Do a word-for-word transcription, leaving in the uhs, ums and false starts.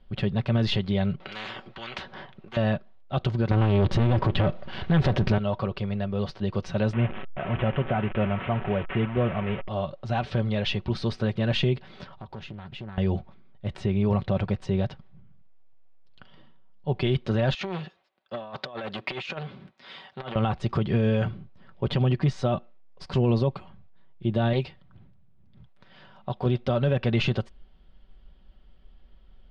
Úgyhogy nekem ez is egy ilyen pont, de attól függetlenül nagyon jó cégek, hogyha nem feltétlenül akarok én mindenből osztalékot szerezni, hogyha a Total Return-en frankó egy cégből, ami az árfolyam nyereség plusz osztalék nyereség, akkor simán, simán jó egy cég, jónak tartok egy céget. Oké, okay, itt az első, a Tal Education. Nagyon látszik, hogy ö, hogyha mondjuk vissza scrollozok idáig, akkor itt a növekedését a